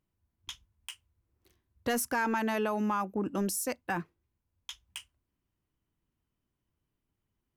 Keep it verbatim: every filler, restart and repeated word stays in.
taskama nyalawma gulɗum seɗɗa.